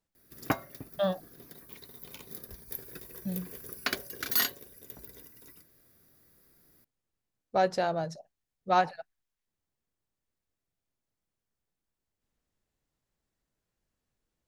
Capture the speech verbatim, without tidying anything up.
어. 음. 맞아, 맞아. 맞아.